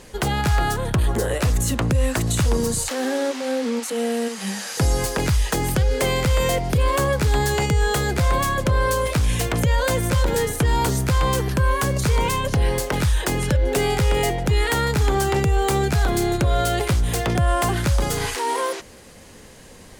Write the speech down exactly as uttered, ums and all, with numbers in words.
Но я к тебе хочу на самом деле. Забери прямую домой, делай со мной все, что хочешь. Забери прямую домой, да.